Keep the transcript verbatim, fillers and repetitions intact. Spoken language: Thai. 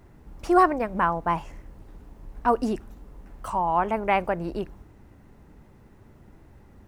พี่ว่ามันยังเบาไปเอาอีกขอแรงๆกว่านี้อีก